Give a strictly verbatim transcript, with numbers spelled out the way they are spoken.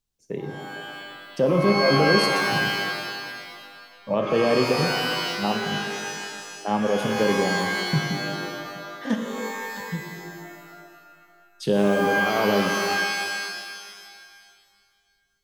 सही है। चलो फिर ऑल द बेस्ट। और तैयारी करो। नाम नाम रोशन करके आना। चलो हाँ भाई।